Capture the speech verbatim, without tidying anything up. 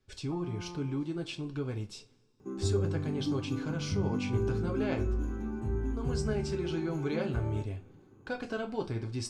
в теории, что люди начнут говорить: «Все это, конечно, очень хорошо, очень вдохновляет, но мы, знаете ли, живем в реальном мире. Как это работает в действительности?»